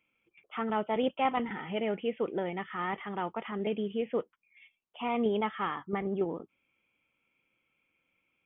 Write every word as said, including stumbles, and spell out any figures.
ทางเราจะรีบแก้ปัญหาให้เร็วที่สุดเลยนะคะทางเราก็ทำได้ดีที่สุดแค่นี้นะคะมันอยู่